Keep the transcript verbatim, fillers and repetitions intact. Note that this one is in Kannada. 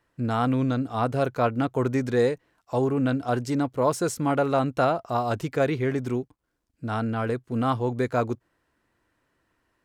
ನಾನು ನನ್ ಆಧಾರ್ ಕಾರ್ಡ್ನ ಕೊಡ್ದಿದ್ರೆ ಅವ್ರು ನನ್ ಅರ್ಜಿನ ಪ್ರಾಸೆಸ್ ಮಾಡಲ್ಲ ಅಂತ ಆ ಅಧಿಕಾರಿ ಹೇಳಿದ್ರು. ನಾನ್ ನಾಳೆ ಪುನಾ ಹೋಗ್ಬೇಕಾಗತ್.